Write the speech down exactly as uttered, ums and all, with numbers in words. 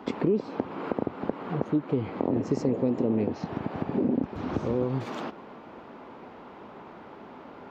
Cruz. Así que así se encuentra, amigos. Oh.